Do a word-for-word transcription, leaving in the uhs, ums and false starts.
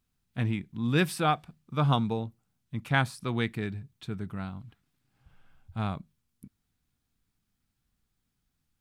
and he lifts up the humble and casts the wicked to the ground. Uh,